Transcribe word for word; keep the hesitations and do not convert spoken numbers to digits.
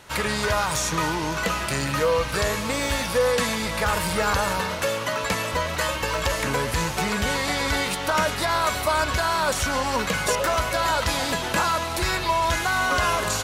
Κρυά σου κι ήλιο δεν είδε η καρδιά. Κλέβει τη νύχτα για φαντάσου, σκοτάδι απ' τη μοναξιά.